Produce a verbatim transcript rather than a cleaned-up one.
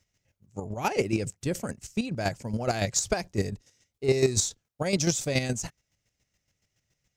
variety of different feedback from what I expected is Rangers fans